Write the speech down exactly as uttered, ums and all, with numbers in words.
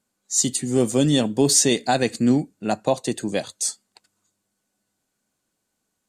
Si tu veux venir bosser avec nous, la porte est ouverte.